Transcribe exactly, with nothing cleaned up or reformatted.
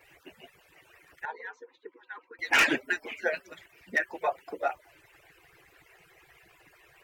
Ale já jsem ještě možná chodil na koncert jako babko.